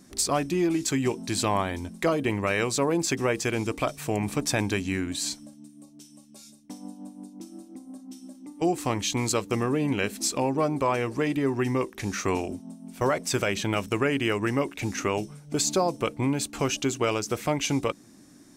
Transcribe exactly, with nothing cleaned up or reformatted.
ideally to yacht design. Guiding rails are integrated in the platform for tender use. All functions of the marine lifts are run by a radio remote control. For activation of the radio remote control, the start button is pushed as well as the function button.